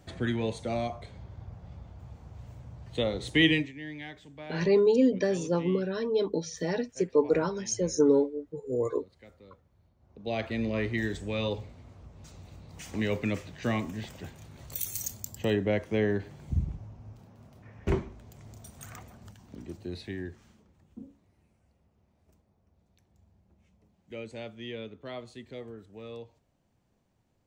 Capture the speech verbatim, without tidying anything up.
Гремільда з завмиранням у серці побралася знову вгору. Does have the uh, the privacy cover as well.